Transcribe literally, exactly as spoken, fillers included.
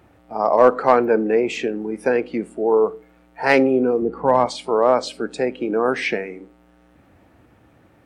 uh, our condemnation. We thank you for hanging on the cross for us, for taking our shame.